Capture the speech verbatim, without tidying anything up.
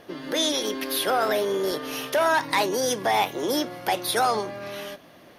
были пчелами, то они бы ни почем